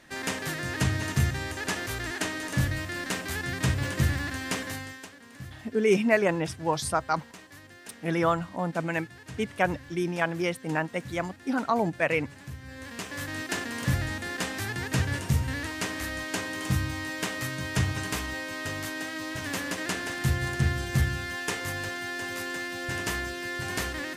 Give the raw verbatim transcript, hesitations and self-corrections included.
Yli neljännesvuosisata. Eli on, on tämmöinen pitkän linjan viestinnän tekijä, mutta ihan alun perin